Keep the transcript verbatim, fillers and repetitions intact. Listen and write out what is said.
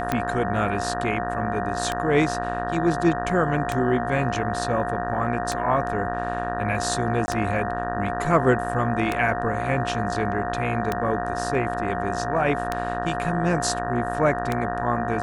If he could not escape from the disgrace, he was determined to revenge himself upon its author, and as soon as he had recovered from the apprehensions entertained about the safety of his life, he commenced reflecting upon the